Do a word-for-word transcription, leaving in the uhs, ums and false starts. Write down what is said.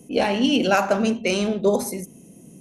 E aí, lá também tem um doce